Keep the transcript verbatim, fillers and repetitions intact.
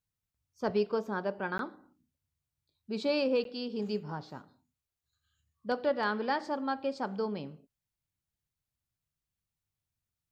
सभी को सादर प्रणाम। विषय है कि हिंदी भाषा। डॉक्टर रामविलास शर्मा के शब्दों में